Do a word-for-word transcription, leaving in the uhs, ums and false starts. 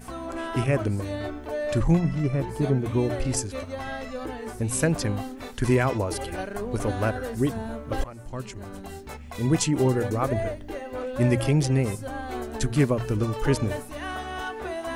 He had the man, to whom he had given the gold pieces found, and sent him to the outlaws' camp with a letter written upon parchment, in which he ordered Robin Hood, in the king's name, to give up the little prisoner